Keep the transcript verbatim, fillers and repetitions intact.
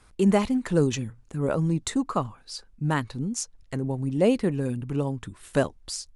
In that enclosure, there were only two cars, Manton's and the one we later learned belonged to Phelps.